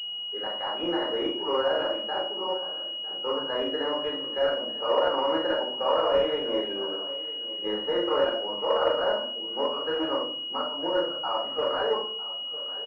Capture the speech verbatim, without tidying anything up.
de la cabina del vehículo, ¿verdad? Del habitáculo. Entonces ahí tenemos que identificar la computadora. Normalmente la computadora va a ir en el, en el centro de la consola, ¿verdad? En otros términos más comunes, abajito del radio.